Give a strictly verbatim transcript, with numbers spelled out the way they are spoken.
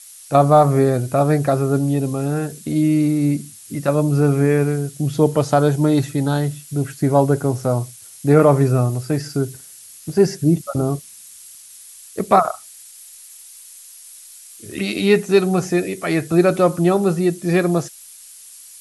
Estava a ver, estava em casa da minha irmã e, e estávamos a ver, começou a passar as meias finais do Festival da Canção, da Eurovisão. Não sei se, não sei se viste ou não. Epá, i- ia dizer uma cena, epá, ia pedir a tua opinião, mas ia dizer uma cena.